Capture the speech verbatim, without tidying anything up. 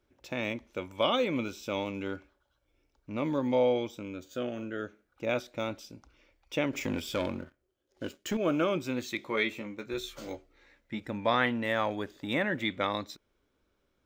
tank, the volume of the cylinder, number of moles in the cylinder, gas constant, temperature in the cylinder. There's two unknowns in this equation, but this will be combined now with the energy balance.